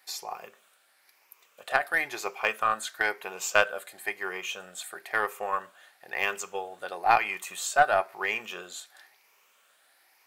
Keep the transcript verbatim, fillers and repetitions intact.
slide. Attack Range is a Python script and a set of configurations for Terraform and Ansible that allow you to set up ranges